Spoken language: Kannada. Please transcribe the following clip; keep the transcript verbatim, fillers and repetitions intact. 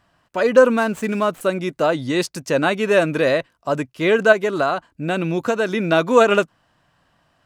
ಸ್ಪೈಡರ್ ಮ್ಯಾನ್ ಸಿನ್ಮಾದ್ ಸಂಗೀತ ಎಷ್ಟ್ ಚೆನಾಗಿದೆ ಅಂದ್ರೆ ಅದ್ ಕೇಳ್ದಾಗೆಲ್ಲ ನನ್ ಮುಖದಲ್ಲಿ ನಗು ಅರಳತ್.